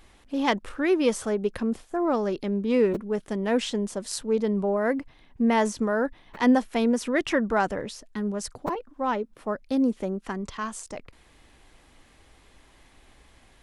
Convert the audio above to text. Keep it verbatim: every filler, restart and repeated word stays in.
He had previously become thoroughly imbued with the notions of Swedenborg, Mesmer, and the famous Richard brothers, and was quite ripe for anything fantastic.